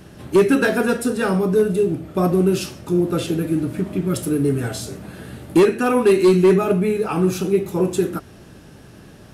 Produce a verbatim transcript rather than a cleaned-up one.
এতে দেখা যাচ্ছে যে আমাদের যে উৎপাদনের সক্ষমতা সেটা কিন্তু ফিফটি পার্সেন্টে নেমে আসছে। এর কারণে এই লেবার বিল, আনুষঙ্গিক খরচের